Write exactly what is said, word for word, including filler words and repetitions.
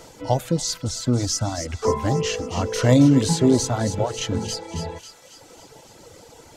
Office for Suicide Prevention are trained suicide watchers.